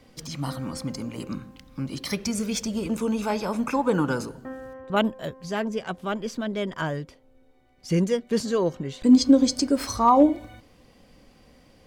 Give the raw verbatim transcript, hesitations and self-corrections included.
richtig machen muss mit dem Leben. Und ich krieg diese wichtige Info nicht, weil ich auf dem Klo bin oder so. Wann, äh, sagen Sie, ab wann ist man denn alt? Sehen Sie? Wissen Sie auch nicht. Bin ich eine richtige Frau?